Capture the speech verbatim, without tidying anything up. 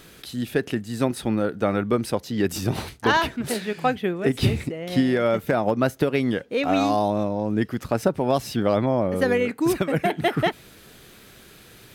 qui fête les dix ans de son, d'un album sorti il y a dix ans. Donc, ah, je crois que je vois ce qui, que c'est. Qui euh, fait un remastering. Et oui. Alors, on, on écoutera ça pour voir si vraiment... Euh, ça valait le coup. Ça valait le coup.